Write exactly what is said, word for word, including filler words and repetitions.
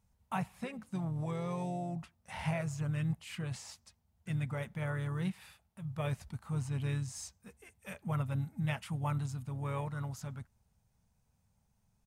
I think the world has an interest in the Great Barrier Reef, both because it is one of the natural wonders of the world and also because